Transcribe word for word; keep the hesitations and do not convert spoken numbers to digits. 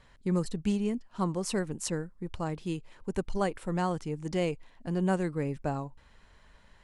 "Your most obedient, humble servant, sir," replied he, with the polite formality of the day, and another grave bow.